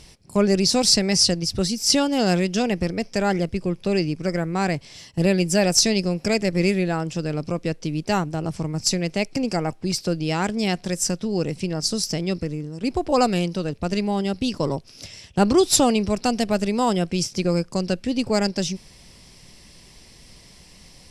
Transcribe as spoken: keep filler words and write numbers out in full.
Con le risorse messe a disposizione, la Regione permetterà agli apicoltori di programmare e realizzare azioni concrete per il rilancio della propria attività, dalla formazione tecnica all'acquisto di arnie e attrezzature, fino al sostegno per il ripopolamento del patrimonio apicolo. L'Abruzzo ha un importante patrimonio apistico che conta più di quarantacinque